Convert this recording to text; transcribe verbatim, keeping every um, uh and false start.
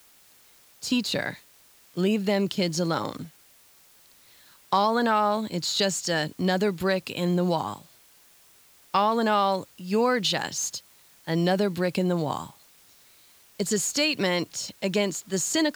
Teacher, leave them kids alone. All in all, it's just another brick in the wall. All in all, you're just another brick in the wall. It's a statement against the cynical